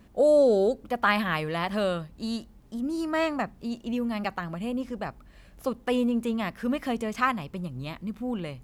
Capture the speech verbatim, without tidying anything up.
โอ้จะตายหายอยู่แล้วเธออีอีนี่แม่งแบบอีดีลงานกับต่างประเทศนี่คือแบบสุดตีนจริงๆอ่ะคือไม่เคยเจอชาติไหนเป็นอย่างเงี้ยนี่พูดเลย